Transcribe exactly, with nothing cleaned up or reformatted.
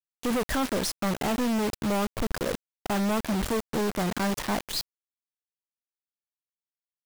He recovers from every mood more quickly and more completely than I types.